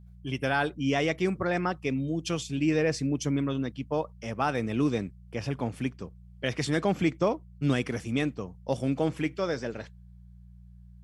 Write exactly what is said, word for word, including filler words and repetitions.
Literal, y hay aquí un problema que muchos líderes y muchos miembros de un equipo evaden, eluden, que es el conflicto. Pero es que si no hay conflicto, no hay crecimiento. Ojo, un conflicto desde el respeto